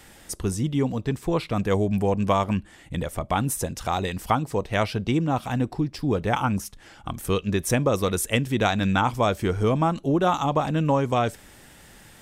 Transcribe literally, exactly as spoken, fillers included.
das Präsidium und den Vorstand erhoben worden waren. In der Verbandszentrale in Frankfurt herrsche demnach eine Kultur der Angst. Am vierten Dezember soll es entweder eine Nachwahl für Hörmann oder aber eine Neuwahl